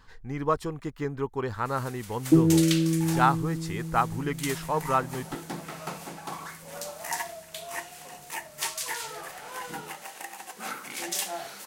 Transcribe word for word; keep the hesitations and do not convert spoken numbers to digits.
নির্বাচনকে কেন্দ্র করে হানাহানি বন্ধ হোক, যা হয়েছে তা ভুলে গিয়ে সব রাজনৈতিক